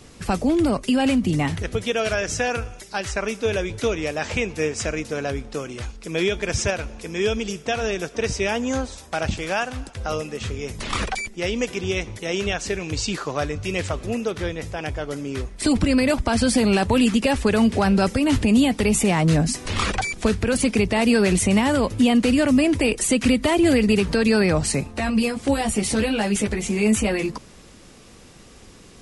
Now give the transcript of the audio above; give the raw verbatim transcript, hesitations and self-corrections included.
Facundo y Valentina. Después quiero agradecer al Cerrito de la Victoria, a la gente del Cerrito de la Victoria, que me vio crecer, que me vio militar desde los trece años para llegar a donde llegué. Y ahí me crié, y ahí nacieron mis hijos, Valentina y Facundo, que hoy están acá conmigo. Sus primeros pasos en la política fueron cuando apenas tenía trece años. Fue prosecretario del Senado y anteriormente secretario del directorio de O C E. También fue asesor en la vicepresidencia del